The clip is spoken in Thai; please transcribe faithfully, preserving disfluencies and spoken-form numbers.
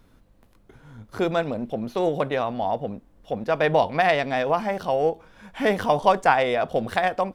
คือมันเหมือนผมสู้คนเดียวหมอผมผมจะไปบอกแม่ยังไงว่าให้เขาให้เขาเข้าใจอ่ะผมแค่ต้อง